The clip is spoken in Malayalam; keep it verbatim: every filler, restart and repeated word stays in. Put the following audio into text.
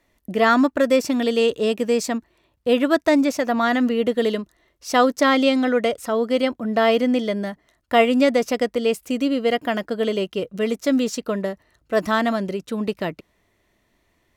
ഗ്രാമപ്രദേശങ്ങളിലെ ഏകദേശം എഴുപത്തഞ്ച് ശതമാനം വീടുകളിലും ശൗച്യാലയങ്ങളുടെ സൗകര്യം ഉണ്ടായിരുന്നില്ലെന്ന് കഴിഞ്ഞ ദശകത്തിലെ സ്ഥിതിവിവരക്കണക്കുകളിലേക്ക് വെളിച്ചം വീശിക്കൊണ്ട് പ്രധാനമന്ത്രി ചൂണ്ടിക്കാട്ടി.